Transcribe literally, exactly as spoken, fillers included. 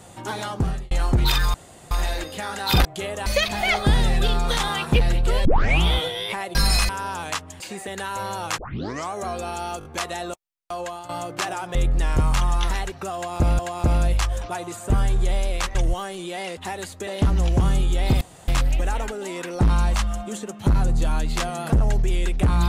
I got money on me now. Had to count out, get out, had to run it up, had to get, had to high. She said nah, roll, roll up, bet that low up, that I make now. Uh, had to glow up, uh, like the sun, yeah, the one, yeah. Had to spit, I'm the one, yeah. But I don't believe the lies. You should apologize, yeah. Cause I won't be the guy.